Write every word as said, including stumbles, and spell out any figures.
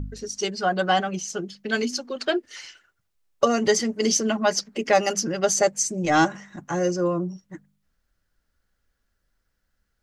System so an der Meinung, ich, so, ich bin noch nicht so gut drin. Und deswegen bin ich so nochmal zurückgegangen zum Übersetzen. Ja, also